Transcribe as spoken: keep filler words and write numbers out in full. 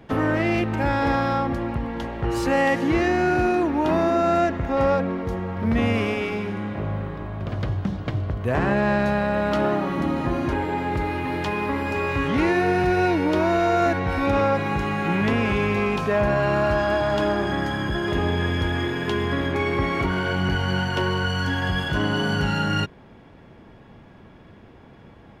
Freetown said you would put me down. You would put me down.